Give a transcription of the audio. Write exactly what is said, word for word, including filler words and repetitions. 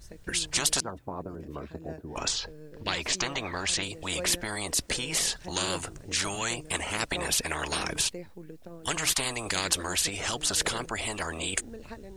Just as our Father is merciful to us. By extending mercy, we experience peace, love, joy, and happiness in our lives. Understanding God's mercy helps us comprehend our need